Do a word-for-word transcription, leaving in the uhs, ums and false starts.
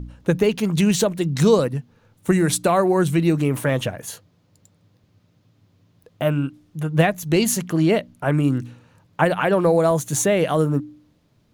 that they can do something good for your Star Wars video game franchise. And th- that's basically it. I mean, I, I don't know what else to say other than